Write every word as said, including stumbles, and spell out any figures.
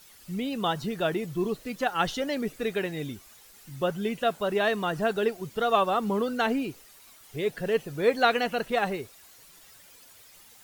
मी माझी गाडी दुरुस्तीच्या आशेने मिस्त्रीकडे नेली, बदलीचा पर्याय माझ्या गळी उतरवावा म्हणून नाही. हे खरेच वेड लागण्यासारखे आहे.